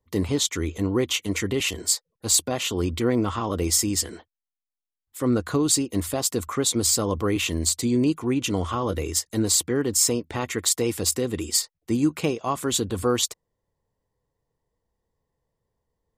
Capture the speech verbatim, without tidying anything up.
in history and rich in traditions, especially during the holiday season. From the cozy and festive Christmas celebrations to unique regional holidays and the spirited Saint Patrick's Day festivities, the U K offers a diverse